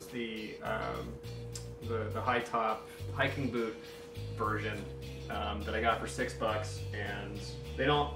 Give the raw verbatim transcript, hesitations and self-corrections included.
The, um, the the high top hiking boot version um, that I got for six bucks, and they don't